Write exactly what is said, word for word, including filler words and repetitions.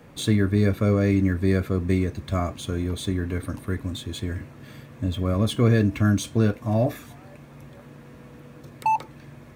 see your V F O A and your V F O B at the top, so you'll see your different frequencies here as well. Let's go ahead and turn split off.